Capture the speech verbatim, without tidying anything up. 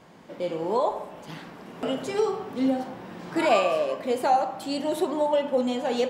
그대로 자, 뒤로 쭉 늘려. 그래. 그래서 뒤로 손목을 보내서 얘